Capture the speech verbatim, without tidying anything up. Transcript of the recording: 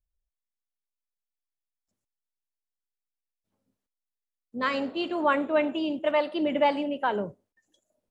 Ninety two one twenty interval की mid value निकालो।